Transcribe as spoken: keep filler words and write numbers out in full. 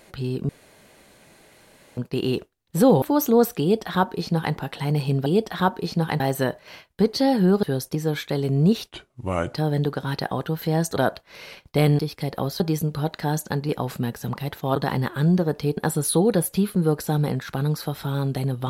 punkt de. So, bevor es losgeht, habe ich noch ein paar kleine Hinweise. Habe ich noch eine Weise. Bitte höre für diese Stelle nicht weiter, wenn du gerade Auto fährst oder denn Tätigkeit außer diesen Podcast an die Aufmerksamkeit fordert eine andere Tätigkeit. Also so, das tiefenwirksame Entspannungsverfahren deine